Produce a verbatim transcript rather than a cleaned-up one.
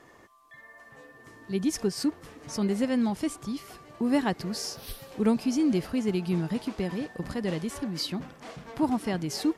Les disco-soupes sont des événements festifs, ouverts à tous, où l'on cuisine des fruits et légumes récupérés auprès de la distribution pour en faire des soupes